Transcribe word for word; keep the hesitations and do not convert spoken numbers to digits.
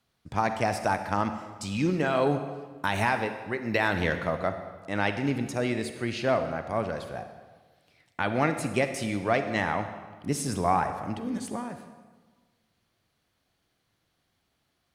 podcast dot com. Do you know, I have it written down here, Coca, and I didn't even tell you this pre-show, and I apologize for that. I wanted to get to you right now. This is live. I'm doing this live.